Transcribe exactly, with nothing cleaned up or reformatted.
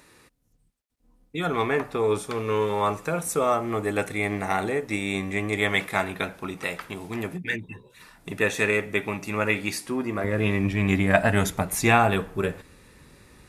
Io al momento sono al terzo anno della triennale di ingegneria meccanica al Politecnico, quindi ovviamente mi piacerebbe continuare gli studi magari in ingegneria aerospaziale oppure